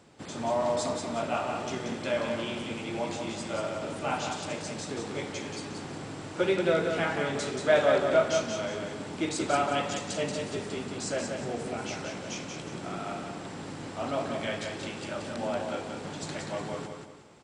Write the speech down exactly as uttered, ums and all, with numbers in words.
tomorrow or something like that, during the day or in the evening, and you want to use the, the flash to take some still pictures. Putting the camera into the red eye reduction mode gives about an extra ten to fifteen percent more flash range. Uh, I'm not going to go into detail why, but just take my word for it.